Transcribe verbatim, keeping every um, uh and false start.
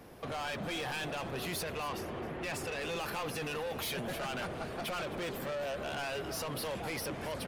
Guy, put your hand up, as you said last yesterday. It looked like I was in an auction trying to trying to bid for uh, some sort of piece of pottery.